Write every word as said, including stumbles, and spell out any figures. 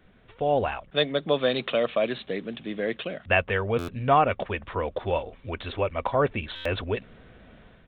fallout. I think Mick Mulvaney clarified his statement to be very clear. That there was not a quid pro quo, which is what McCarthy says wit.